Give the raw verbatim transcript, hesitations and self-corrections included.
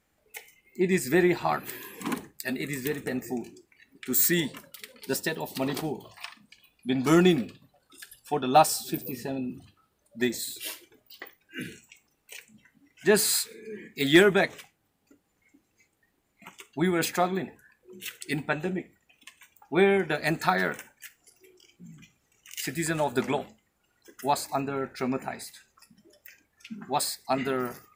It is very hard and it is very painful to see the state of Manipur been burning for the last fifty-seven days. Just a year back, we were struggling in pandemic, where the entire citizen of the globe was under traumatized, was under